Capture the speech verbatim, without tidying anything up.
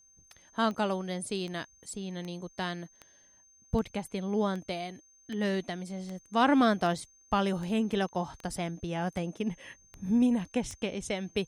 hankaluuden siinä, siinä niin kuin tämän podcastin luonteen löytämisessä. Että varmaan tämä olisi paljon henkilökohtaisempi ja jotenkin minäkeskeisempi